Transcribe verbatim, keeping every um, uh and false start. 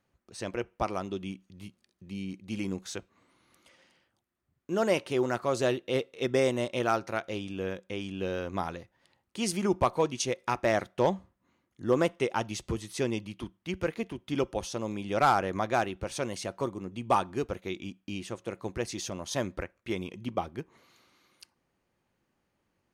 sempre parlando di, di, di, di Linux. Non è che una cosa è, è bene e l'altra è il, è il male. Chi sviluppa codice aperto lo mette a disposizione di tutti perché tutti lo possano migliorare. Magari persone si accorgono di bug, perché i, i software complessi sono sempre pieni di bug,